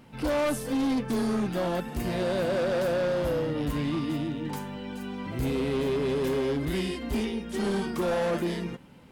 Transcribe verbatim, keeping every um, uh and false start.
'cause we do not carry everything to God in